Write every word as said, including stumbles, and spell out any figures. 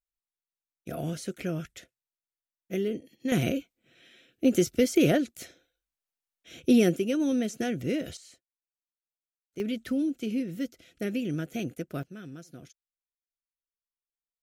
Ja, såklart. Eller nej, inte speciellt. Egentligen var hon mest nervös. Det blev tomt i huvudet när Vilma tänkte på att mamma snart